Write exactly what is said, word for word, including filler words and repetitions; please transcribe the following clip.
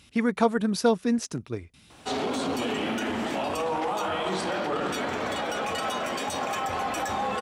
He recovered himself instantly.